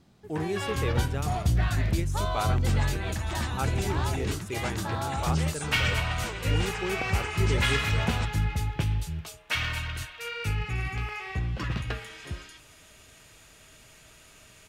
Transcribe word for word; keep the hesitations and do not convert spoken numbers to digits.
उणिवीह सौ टेवंजाह में यूपीएससी पारां मुनक़िद भारतीय इंजीनियरिंग सेवा इम्तिहान पास करण बैदि उहे पोइ भारतीय रेलवे थिया।